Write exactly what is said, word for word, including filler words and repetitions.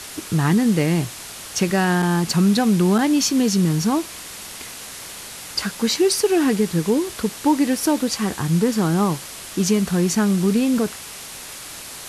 많은데 제가 점점 노안이 심해지면서 자꾸 실수를 하게 되고 돋보기를 써도 잘 안 돼서요. 이젠 더 이상 무리인 것